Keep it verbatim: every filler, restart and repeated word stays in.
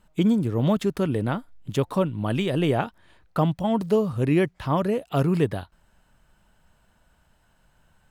ᱤᱧᱤᱧ ᱨᱚᱢᱚᱡ ᱩᱛᱟᱹᱨ ᱞᱮᱱᱟ ᱡᱚᱠᱷᱚᱱ ᱢᱟᱹᱞᱤ ᱟᱞᱮᱭᱟᱜ ᱠᱚᱢᱯᱟᱣᱩᱱᱰ ᱫᱚ ᱦᱟᱹᱨᱭᱟᱹᱲ ᱴᱷᱟᱶ ᱨᱮᱭ ᱟᱹᱨᱩ ᱞᱮᱫᱟ ᱾